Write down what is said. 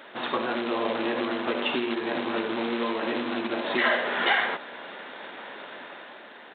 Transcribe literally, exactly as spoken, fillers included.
ascoltando ونعم الوكيل ونعم المولى ونعم النصير.